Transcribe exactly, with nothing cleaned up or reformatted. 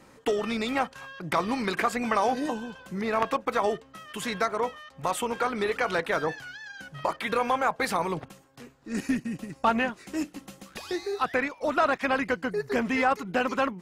ਤੋੜਨੀ ਨਹੀਂ ਆ ਗੱਲ ਨੂੰ ਮਿਲਖਾ ਸਿੰਘ ਬਣਾਓ ਮੇਰਾ ਮਤਲਬ ਭਜਾਓ ਤੁਸੀਂ ਇਦਾਂ ਕਰੋ ਬਸ ਉਹਨੂੰ ਕੱਲ ਮੇਰੇ ਘਰ ਲੈ ਕੇ ਆ ਜਾਓ ਬਾਕੀ ਡਰਾਮਾ ਮੈਂ ਆਪੇ ਸਾਂਭ ਲਊਂ ਪਾਨਿਆ ਆ ਤੇਰੀ ਉਹਨਾਂ ਰੱਖਣ ਵਾਲੀ ਗੰਦੀ ਆਦਤ ਦਿਨ ਬ ਦਿਨ